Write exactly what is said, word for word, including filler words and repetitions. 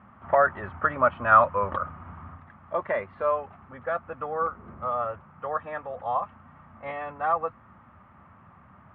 part is pretty much now over. Okay, so we've got the door uh, door handle off, and now let's